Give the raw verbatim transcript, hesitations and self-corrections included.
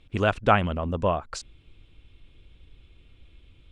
He left Diamond on the box.